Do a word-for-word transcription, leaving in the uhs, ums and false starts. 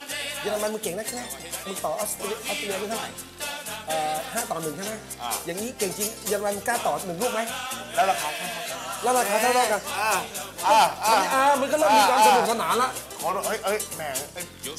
เยอรมันมึงเก่งนักใช่ไหมมึงต่อออสเตรเลียออสเตรเลียไม่เท่าไหร่ห้าต่อหนึ่งใช่ไหมอย่างนี้เก่งจริงเยอรมันกล้าต่อหนึ่งลูกไหมแล้วราคาแล้วราคาเท่ากันอ่าอ่าอ่ามันก็เริ่มมีความสนุกสนานละขอเอ้ยเอ้ยแหม